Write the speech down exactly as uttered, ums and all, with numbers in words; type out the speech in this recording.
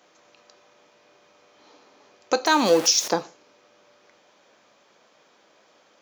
потому что